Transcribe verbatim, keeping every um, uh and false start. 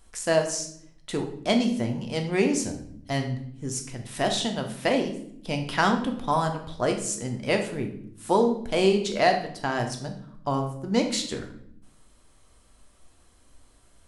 access to anything in reason, and his confession of faith can count upon a place in every full-page advertisement of the mixture.